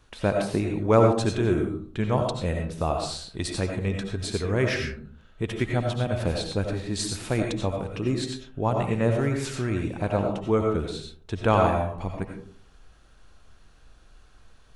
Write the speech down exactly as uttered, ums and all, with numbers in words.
that the well-to-do do not end thus is taken into consideration, it becomes manifest that it is the fate of at least one in every three adult workers to die in public